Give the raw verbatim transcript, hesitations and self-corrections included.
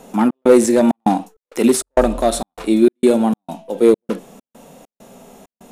మండల వైజ్గా మనం తెలుసుకోవడం కోసం ఈ వీడియో మనం ఉపయోగపడుతుంది.